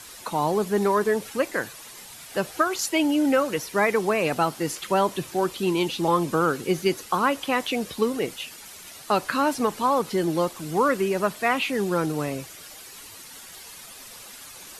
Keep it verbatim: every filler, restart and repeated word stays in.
Call of the northern flicker. The first thing you notice right away about this twelve to fourteen inch long bird is its eye-catching plumage. A cosmopolitan look worthy of a fashion runway.